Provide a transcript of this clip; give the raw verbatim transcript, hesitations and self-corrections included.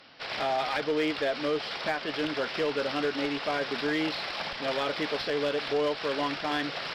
Uh, I believe that most pathogens are killed at one hundred eighty-five degrees. You know, a lot of people say let it boil for a long time.